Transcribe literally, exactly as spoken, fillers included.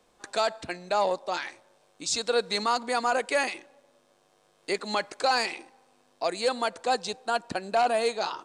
का ठंडा होता है, इसी तरह दिमाग भी हमारा क्या है, एक मटका है, और ये मटका जितना ठंडा रहेगा